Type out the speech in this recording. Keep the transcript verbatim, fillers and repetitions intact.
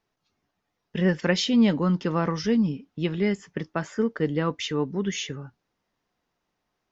Предотвращение гонки вооружений является предпосылкой для общего будущего.